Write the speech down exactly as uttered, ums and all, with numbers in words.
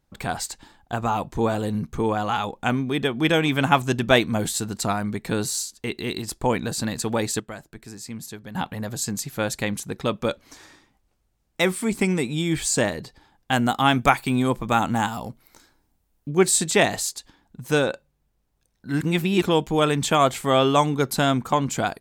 podcast about Puel in, Puel out, and we don't we don't even have the debate most of the time because it, it is pointless and it's a waste of breath because it seems to have been happening ever since he first came to the club. But everything that you've said and that I'm backing you up about now would suggest that give Claude Puel in charge for a longer term contract